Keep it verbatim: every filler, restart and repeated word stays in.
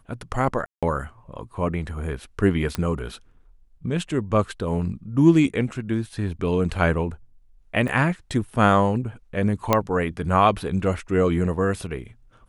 At the proper hour, according to his previous notice, Mister Buckstone duly introduced his bill entitled, An Act to Found and Incorporate the Knobs Industrial University,